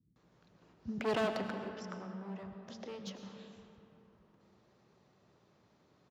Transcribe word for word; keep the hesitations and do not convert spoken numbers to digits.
Пираты Карибского моря. Встреча.